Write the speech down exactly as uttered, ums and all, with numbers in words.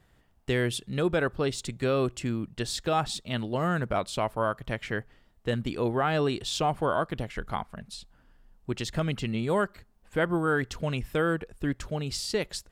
There's no better place to go to discuss and learn about software architecture than the O'Reilly Software Architecture Conference, which is coming to New York February twenty-third through twenty-sixth